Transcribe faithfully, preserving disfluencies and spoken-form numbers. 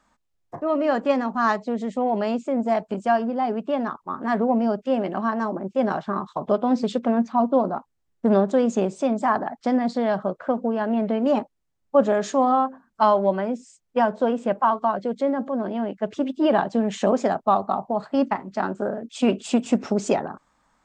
如果没有电的话，就是说我们现在比较依赖于电脑嘛。那如果没有电源的话，那我们电脑上好多东西是不能操作的，只能做一些线下的，真的是和客户要面对面，或者说呃我们要做一些报告，就真的不能用一个 P P T 了，就是手写的报告或黑板这样子去去去谱写了。